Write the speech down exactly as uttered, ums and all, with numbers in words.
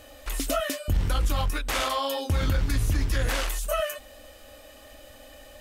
Now drop it down and let me see your hips.